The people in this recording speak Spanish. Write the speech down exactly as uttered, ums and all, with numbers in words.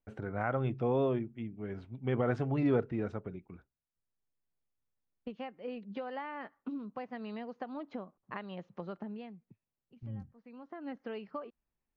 estrenaron y todo, y, y pues me parece muy divertida esa película. Fíjate, eh, yo la, pues a mí me gusta mucho, a mi esposo también. Y se la Mm. pusimos a nuestro hijo